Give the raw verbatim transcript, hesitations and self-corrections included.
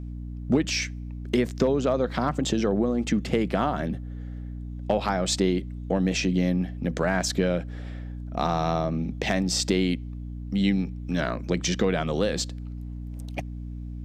which if those other conferences are willing to take on Ohio State or Michigan, Nebraska, um, Penn State, you know, like just go down the list.